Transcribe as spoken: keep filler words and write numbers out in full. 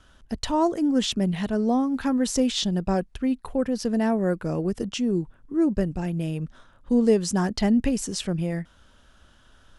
A tall Englishman had a long conversation about three-quarters of an hour ago with a Jew, Reuben by name, who lives not ten paces from here.